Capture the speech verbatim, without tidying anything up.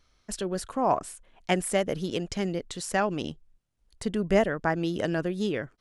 master was cross and said that he intended to sell me to do better by me another year.